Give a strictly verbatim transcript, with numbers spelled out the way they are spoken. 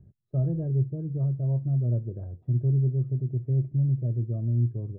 ساره در بسیاری جاها جواب ندارد بدهد، چون طوری بزرگ شده که فکر نمی‌کرده جامعه اینطور